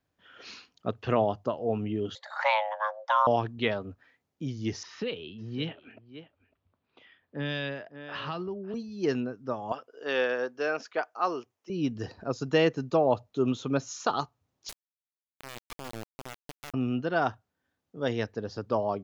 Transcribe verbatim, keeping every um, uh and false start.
att prata om just själva dagen i sig. Uh, Halloween då, uh, den ska alltid, alltså det är ett datum som är satt andra, vad heter det, så dag